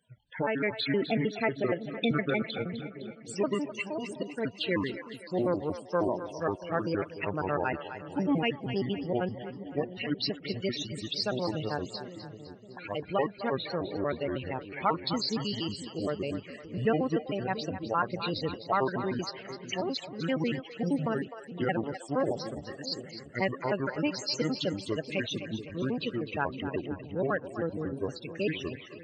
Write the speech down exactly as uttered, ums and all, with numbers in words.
prior to any type of intervention. So this tells the criteria for referral for a cardiac M R I. Who might be one? What types of conditions? If someone has high blood pressure, or they have heart disease, or they know that they have some blockages in arteries, tell us really who might get a referral from this. And are there any symptoms that a patient can bring to the doctor that would warrant further investigation?